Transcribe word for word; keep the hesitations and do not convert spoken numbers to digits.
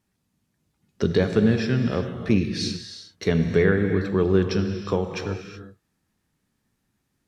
The definition of peace can vary with religion, culture,